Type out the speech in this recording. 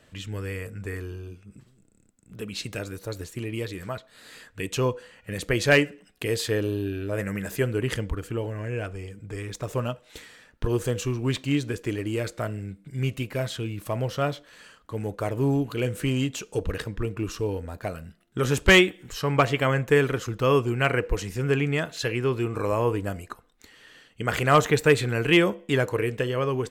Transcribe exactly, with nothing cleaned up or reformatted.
turismo de, de, de visitas de estas destilerías y demás. De hecho, en Speyside, que es el, la denominación de origen, por decirlo de alguna manera, de, de esta zona, producen sus whiskies destilerías tan míticas y famosas como Cardhu, Glenfiddich o, por ejemplo, incluso Macallan. Los Spey son básicamente el resultado de una reposición de línea seguido de un rodado dinámico. Imaginaos que estáis en el río y la corriente ha llevado vuestra